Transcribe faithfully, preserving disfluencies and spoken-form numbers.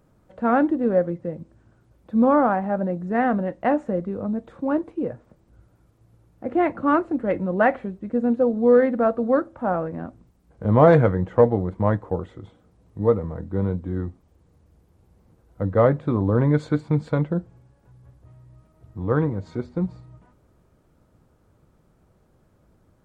Time to do everything. Tomorrow I have an exam and an essay due on the twentieth. I can't concentrate in the lectures because I'm so worried about the work piling up. Am I having trouble with my courses? What am I going to do? A guide to the Learning Assistance Center? Learning Assistance?